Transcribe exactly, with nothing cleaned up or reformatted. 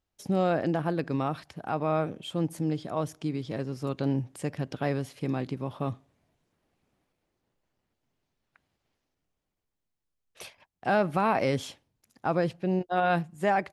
Es nur in der Halle gemacht, aber schon ziemlich ausgiebig, also so dann circa drei bis viermal die Woche. Äh, war ich. Aber ich bin äh, sehr aktiv.